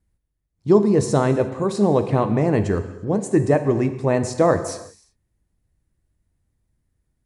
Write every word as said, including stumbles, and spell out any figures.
You'll be assigned a personal account manager once the debt relief plan starts.